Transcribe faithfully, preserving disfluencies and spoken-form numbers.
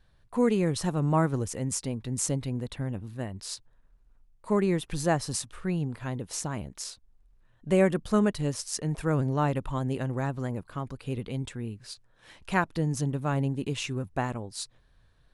Courtiers have a marvelous instinct in scenting the turn of events. Courtiers possess a supreme kind of science. They are diplomatists in throwing light upon the unraveling of complicated intrigues, captains in divining the issue of battles.